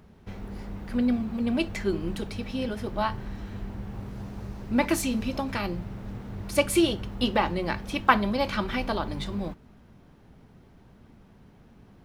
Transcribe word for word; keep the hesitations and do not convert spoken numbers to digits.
คือมันยังมันยังไม่ถึงจุดที่พี่รู้สึกว่าแมกกาซีนพี่ต้องการเซ็กซี่อีกแบบหนึ่งอะที่ปันยังไม่ได้ทำให้ตลอดหนึ่งชั่วโมง